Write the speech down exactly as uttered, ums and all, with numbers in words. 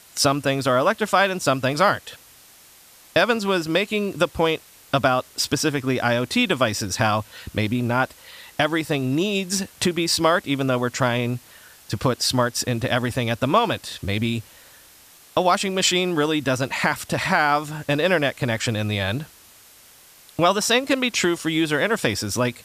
some things are electrified and some things aren't. Evans was making the point about specifically IoT devices, how maybe not everything needs to be smart, even though we're trying to put smarts into everything at the moment. Maybe a washing machine really doesn't have to have an internet connection in the end. Well, the same can be true for user interfaces, like